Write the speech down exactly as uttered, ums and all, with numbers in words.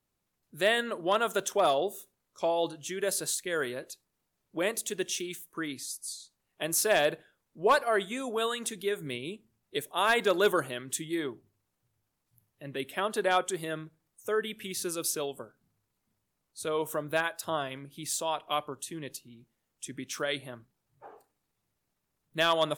Then one of the twelve, called Judas Iscariot, went to the chief priests and said, "What are you willing to give me if I deliver him to you?" And they counted out to him thirty pieces of silver. So from that time he sought opportunity to betray him. Now on the